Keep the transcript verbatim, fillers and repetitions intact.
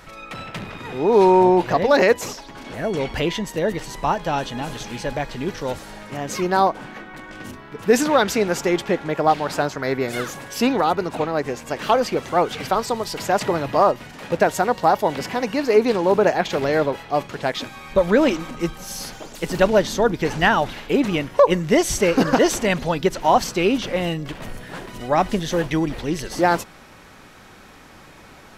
Ooh, okay. Couple of hits. Yeah, a little patience there. Gets a spot dodge, and now just reset back to neutral. Yeah, see, now, this is where I'm seeing the stage pick make a lot more sense from Avian, is seeing Rob in the corner like this, it's like, how does he approach? He's found so much success going above, but that center platform just kind of gives Avian a little bit of extra layer of, of protection. But really, it's it's a double-edged sword, because now Avian, Woo. in this sta in this standpoint, gets off stage, and Rob can just sort of do what he pleases. Yeah.